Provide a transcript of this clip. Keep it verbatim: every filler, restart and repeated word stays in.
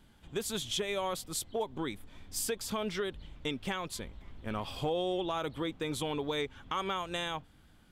This is J R's The Sport Brief, six hundred and counting, and a whole lot of great things on the way. I'm out now.